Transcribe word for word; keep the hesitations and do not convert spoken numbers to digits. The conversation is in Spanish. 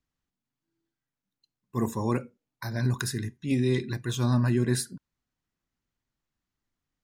Por favor, hagan lo que se les pide. Las personas mayores